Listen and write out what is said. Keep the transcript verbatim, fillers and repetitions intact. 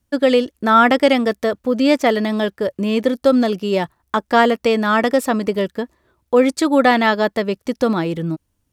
കളിൽ നാടകരംഗത്ത് പുതിയ ചലനങ്ങൾക്ക് നേതൃത്വം നൽകിയ അക്കാലത്തെ നാടകസമിതികൾക്ക് ഒഴിച്ചുകൂടാനാകാത്ത വ്യക്തിത്വമായിരുന്നു